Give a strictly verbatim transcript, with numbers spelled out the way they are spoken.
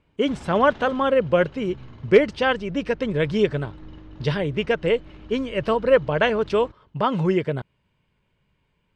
ᱤᱧ ᱥᱟᱶᱟᱨ ᱛᱟᱞᱢᱟ ᱨᱮ ᱵᱟᱹᱲᱛᱤ ᱵᱮᱰ ᱪᱟᱨᱡ ᱤᱫᱤ ᱠᱟᱛᱮᱧ ᱨᱟᱹᱜᱤ ᱟᱠᱟᱱᱟ, ᱡᱟᱦᱟᱸ ᱤᱫᱤ ᱠᱟᱛᱮ ᱤᱧ ᱮᱛᱚᱦᱚᱵ ᱨᱮ ᱵᱟᱰᱟᱭ ᱦᱚᱪᱚ ᱵᱟᱝ ᱦᱩᱭ ᱟᱠᱟᱱᱟ ᱾